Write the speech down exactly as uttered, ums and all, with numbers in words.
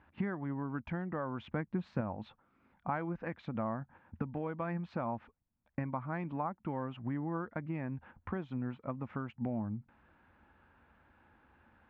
Here we were returned to our respective cells, I with Exodar, the boy by himself, and behind locked doors we were again prisoners of the firstborn.